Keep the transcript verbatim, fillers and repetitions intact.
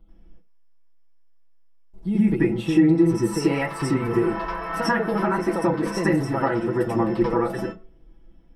You've been tuned into T F T V, Technical Fanatics' extensive range of Ridge Monkey products.